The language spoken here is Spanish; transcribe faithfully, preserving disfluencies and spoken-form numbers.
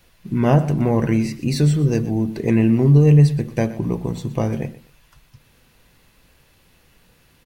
Matt Morris hizo su debut en el mundo del espectáculo con su padre.